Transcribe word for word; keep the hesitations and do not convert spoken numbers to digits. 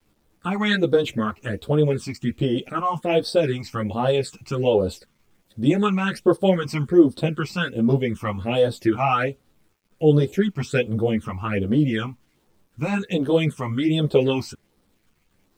I ran the benchmark at twenty-one sixty p on all five settings from highest to lowest. The M one Max performance improved ten percent in moving from highest to high, only three percent in going from high to medium, then in going from medium to low.